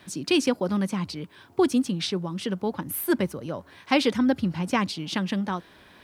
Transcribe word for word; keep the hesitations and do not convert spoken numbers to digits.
这些活动的价值不仅仅是王室的拨款四倍左右，还使他们的品牌价值上升到